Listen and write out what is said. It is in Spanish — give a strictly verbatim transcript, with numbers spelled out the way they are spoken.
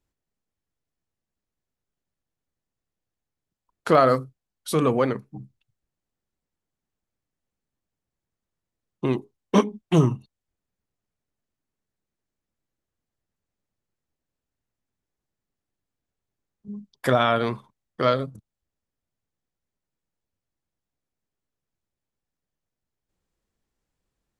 Claro, eso es lo bueno. Mm. Claro, claro.